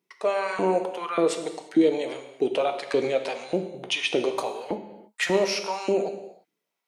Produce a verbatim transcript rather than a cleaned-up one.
która sobie kupiłem, nie wiem, półtora tygodnia temu, gdzieś tego koło. Książką